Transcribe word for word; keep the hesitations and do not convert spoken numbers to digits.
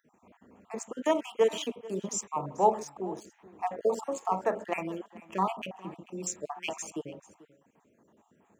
And student leadership teams from both schools have also started planning joint activities for next year.